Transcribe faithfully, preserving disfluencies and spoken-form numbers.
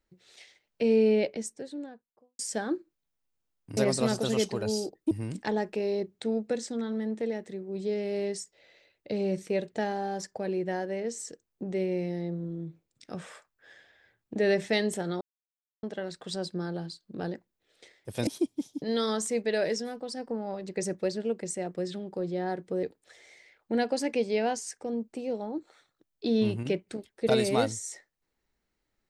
Eh, esto es una cosa, O sea, es contra las una artes cosa que oscuras. tú, Ujú. a la que tú personalmente le atribuyes eh, ciertas cualidades de, mm, uf, de defensa, ¿no? Contra las cosas malas, ¿vale? Defen- No, sí, pero es una cosa como, yo que sé, puede ser lo que sea, puede ser un collar, puede... Una cosa que llevas contigo y Ujú. que tú Talismán. crees.